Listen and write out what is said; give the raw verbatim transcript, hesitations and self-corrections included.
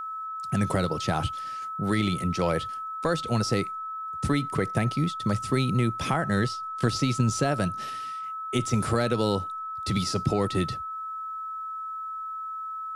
An incredible chat. Really enjoy it. First, I want to say three quick thank yous to my three new partners for season seven. It's incredible to be supported